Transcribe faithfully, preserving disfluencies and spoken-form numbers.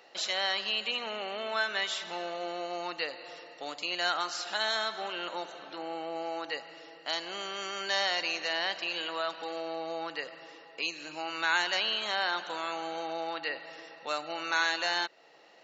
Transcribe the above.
شاهد ومشهود قتل أصحاب الأخدود النار ذات الوقود إذ هم عليها قعود وهم على